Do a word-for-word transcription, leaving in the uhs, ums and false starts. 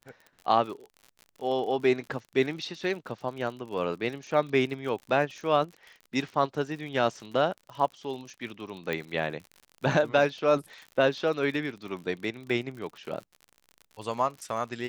Abi o o benim kaf benim bir şey söyleyeyim mi? Kafam yandı bu arada. Benim şu an beynim yok. Ben şu an bir fantazi dünyasında hapsolmuş bir durumdayım yani. Ben Değil mi? ben şu an ben şu an öyle bir durumdayım. Benim beynim yok şu an. O zaman sana dile